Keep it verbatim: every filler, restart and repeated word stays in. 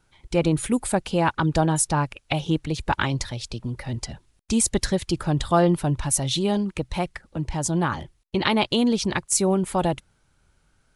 der den Flugverkehr am Donnerstag erheblich beeinträchtigen könnte. Dies betrifft die Kontrollen von Passagieren, Gepäck und Personal. In einer ähnlichen Aktion fordert